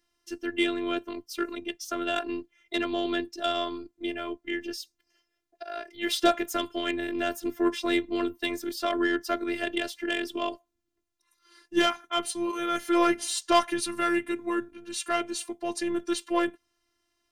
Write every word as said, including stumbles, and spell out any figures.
that they're dealing with, and we'll certainly get to some of that in, in a moment. Um, you know, you're just, uh, you're stuck at some point, and that's unfortunately one of the things that we saw rear its ugly head yesterday as well. Yeah, absolutely, and I feel like stuck is a very good word to describe this football team at this point.